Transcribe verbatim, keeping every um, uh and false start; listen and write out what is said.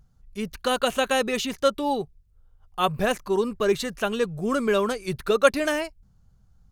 इतका कसा काय बेशिस्त तू? अभ्यास करून परीक्षेत चांगले गुण मिळवणं इतकं कठीण आहे?